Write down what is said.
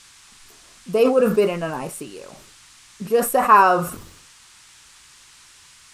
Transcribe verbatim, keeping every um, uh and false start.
they would have been in an I C U just to have